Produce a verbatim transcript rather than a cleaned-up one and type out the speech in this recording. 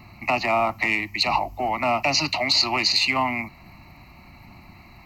大家可以比较好过。那但是同时我也是希望